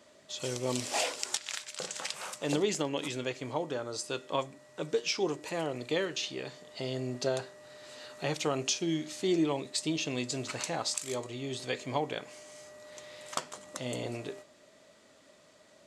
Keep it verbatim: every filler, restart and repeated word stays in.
So, um, and the reason I'm not using the vacuum hold down is that I'm a bit short of power in the garage here, and uh, I have to run two fairly long extension leads into the house to be able to use the vacuum hold down. And